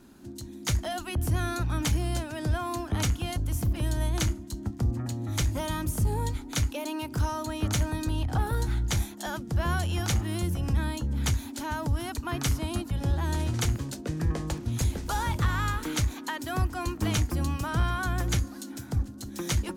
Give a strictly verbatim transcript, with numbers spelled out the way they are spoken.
Every time I'm here alone, I get this feeling that I'm soon getting a call where you're telling me all about your busy night, how it might change your life. But I, I don't complain too much. You